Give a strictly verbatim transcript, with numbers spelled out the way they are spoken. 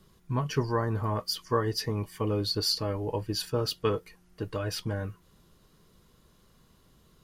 Much of Rinehart's writing follows the style of his first book, "The Dice Man".